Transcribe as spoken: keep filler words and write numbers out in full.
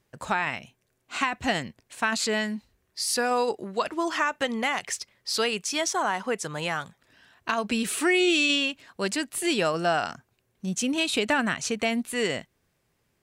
快 happen 发生 So what will happen next? 所以接下来会怎么样 I'll be free 我就自由了。你今天学到哪些单字